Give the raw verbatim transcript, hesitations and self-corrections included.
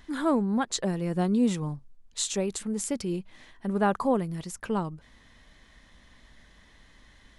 Home much earlier than usual, straight from the city and without calling at his club.